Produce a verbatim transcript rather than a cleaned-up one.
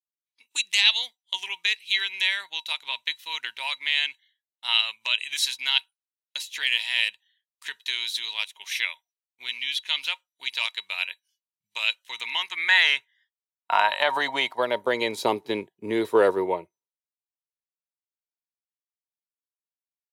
We dabble a little bit here and there. We'll talk about Bigfoot or Dogman, uh, but this is not a straight-ahead cryptozoological show. When news comes up, we talk about it. But for the month of May, uh, every week we're going to bring in something new for everyone.